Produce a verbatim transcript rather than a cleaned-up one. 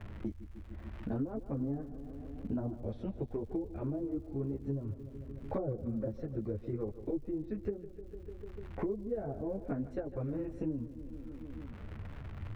Na n'akwamia na ɔso kokroko amanye kuo ne dinam kɔɔ mbɛhyɛ dogafie hɔ opi nsutem kuro bi a ɔmfa nte akwamensin